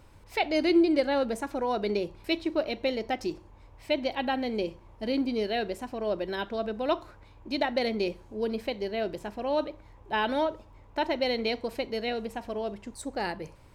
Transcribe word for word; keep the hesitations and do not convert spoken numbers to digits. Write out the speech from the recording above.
fedde rendinde rewɓe safaroɓe nde fecci ko e pelle tati fedde adana nde rendini rewɓe safaroɓe naatoɓe bolok ɗiɗaɓere nde woni fedde rewɓe safaroɓe ɗanoɓe tataɓere nde ko fedde rewɓe safaroɓe sukaɓe